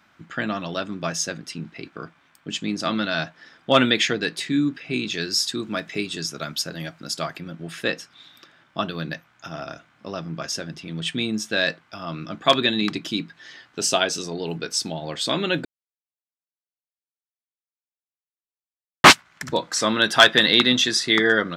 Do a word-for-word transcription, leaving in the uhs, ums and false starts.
print on eleven by seventeen paper, which means I'm going to want to make sure that two pages, two of my pages that I'm setting up in this document will fit onto an uh, eleven by seventeen, which means that um, I'm probably going to need to keep the sizes a little bit smaller. So I'm going to go book. So I'm going to type in eight inches here. I'm going